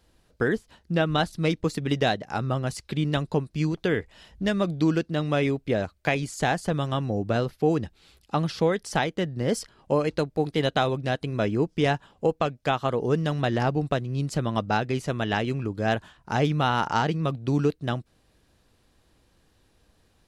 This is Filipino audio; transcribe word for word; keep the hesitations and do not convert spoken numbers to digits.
Perth na mas may posibilidad ang mga screen ng computer na magdulot ng myopia kaysa sa mga mobile phone. Ang short-sightedness o ito pong tinatawag nating myopia o pagkakaroon ng malabong paningin sa mga bagay sa malayong lugar ay maaaring magdulot ng